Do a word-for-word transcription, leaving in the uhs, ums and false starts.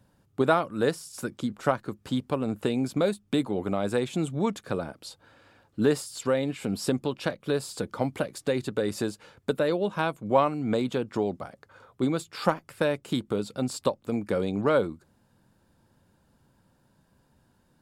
Without lists that keep track of people and things, most big organizations would collapse. Lists range from simple checklists to complex databases, but they all have one major drawback. We must track their keepers and stop them going rogue.